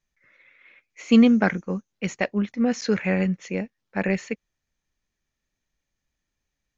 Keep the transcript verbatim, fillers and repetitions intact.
Sin embargo, esta última sugerencia parece